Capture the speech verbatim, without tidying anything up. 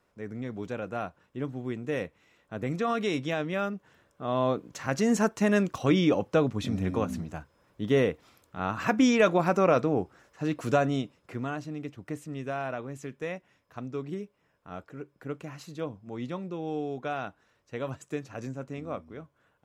내 능력이 모자라다 이런 부분인데 아, 냉정하게 얘기하면 어, 자진 사퇴는 거의 없다고 보시면 될 것 같습니다. 이게 아, 합의라고 하더라도 사실 구단이 그만하시는 게 좋겠습니다라고 했을 때 감독이 아, 그, 그렇게 하시죠. 뭐 이 정도가 제가 봤을 땐 자진 사퇴인 것 같고요.